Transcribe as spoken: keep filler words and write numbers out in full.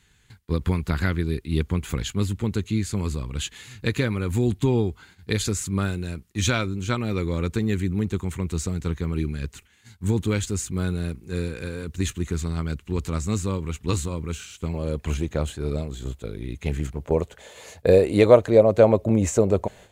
pela Ponta Rábida e a Ponte Freixo. Mas o ponto aqui são as obras. A Câmara voltou esta semana, já, já não é de agora, tem havido muita confrontação entre a Câmara e o Metro. Voltou esta semana a, a pedir explicações à Metro pelo atraso nas obras, pelas obras que estão a prejudicar os cidadãos e quem vive no Porto. E agora criaram até uma comissão da